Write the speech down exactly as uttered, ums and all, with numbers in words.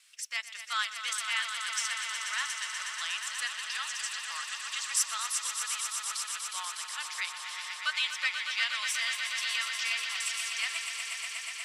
Expect to find mishandling of sexual harassment complaints is at the Justice Department, which is responsible for the enforcement of law in the country. But the Inspector General says the D O J has systemic